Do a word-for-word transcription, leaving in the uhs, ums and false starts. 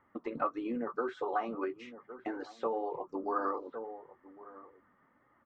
something of the universal language and the soul of the world.